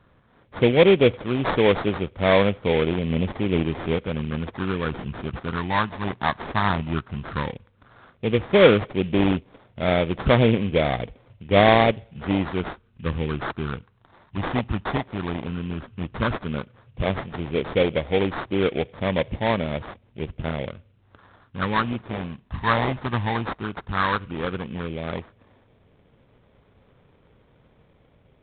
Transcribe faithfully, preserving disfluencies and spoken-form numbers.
So what are the three sources of power and authority in ministry leadership and in ministry relationships that are largely outside your control? Well, the first would be uh, the triune God, God, Jesus, the Holy Spirit. We see particularly in the New, New Testament passages that say the Holy Spirit will come upon us with power. Now, while you can pray for the Holy Spirit's power to be evident in your life,